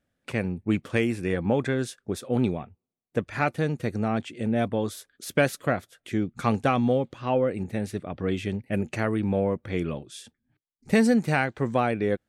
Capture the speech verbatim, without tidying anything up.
can replace their motors with only one. The patent technology enables spacecraft to conduct more power-intensive operations and carry more payloads. Tencent Tech provides their